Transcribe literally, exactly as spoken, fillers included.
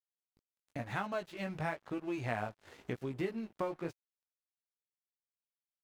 And how much impact could we have if we didn't focus